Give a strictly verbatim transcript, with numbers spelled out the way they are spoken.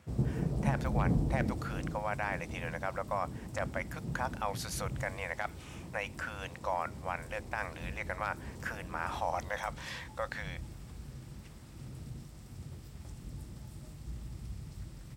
แทบทุกวันแทบทุกคืนก็ว่าได้เลยทีเดียวนะครับแล้วก็จะไปคึกคักเอาสุดๆกันเนี่ยนะครับในคืนก่อนวันเลือกตั้งหรือเรียกกันว่าคืนหมาหอนนะครับก็คือ